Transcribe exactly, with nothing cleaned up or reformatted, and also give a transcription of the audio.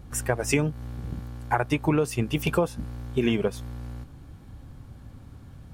excavación, artículos científicos y libros.